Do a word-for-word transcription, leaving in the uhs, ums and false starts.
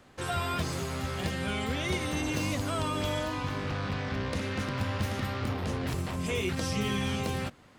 And hurry home. Hey Jude.